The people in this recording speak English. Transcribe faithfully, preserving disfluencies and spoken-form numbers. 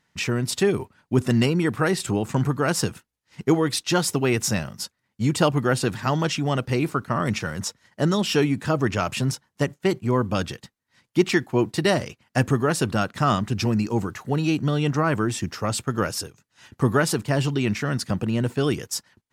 Insurance too, with the Name Your Price tool from Progressive. It works just the way it sounds. You tell Progressive how much you want to pay for car insurance, and they'll show you coverage options that fit your budget. Get your quote today at Progressive dot com to join the over twenty-eight million drivers who trust Progressive. Progressive Casualty Insurance Company and Affiliates.